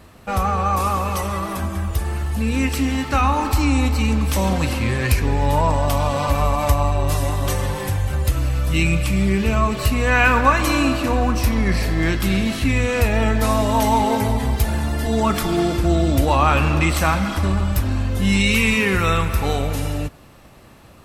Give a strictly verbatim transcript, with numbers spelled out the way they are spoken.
你知道几经风雪霜，凝聚了千万英雄志士的血肉，我出乎万里山河一人红。